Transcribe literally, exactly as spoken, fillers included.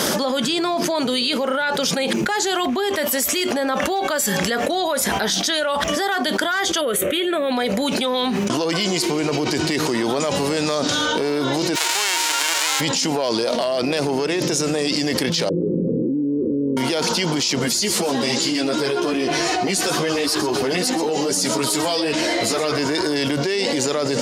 благодійного фонду Ігор Ратушний каже, робити це слід не на показ для когось, а щиро, заради кращого спільного майбутнього. Благодійність повинна бути тихою, вона повинна бути відчували, а не говорити за неї і не кричати. Я хотів би, щоб всі фонди, які є на території міста Хмельницького, Хмельницької області, працювали заради людей і заради